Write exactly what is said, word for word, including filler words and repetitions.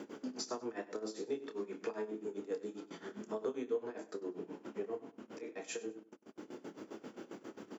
some matters, you need to reply immediately, although you don't have to, you know, take action.